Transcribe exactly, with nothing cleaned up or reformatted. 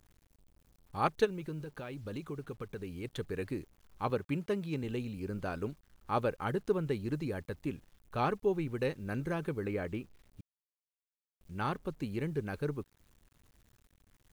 ஆற்றல் மிகுந்த காய் பலி கொடுக்கப்பட்டதை ஏற்ற பிறகு அவர் பின்தங்கிய நிலையில் இருந்தாலும், அவர் அடுத்து வந்த இறுதி ஆட்டத்தில் கார்போவை விட நன்றாக விளையாடி நாற்பத்து இரண்டு நகர்வுக்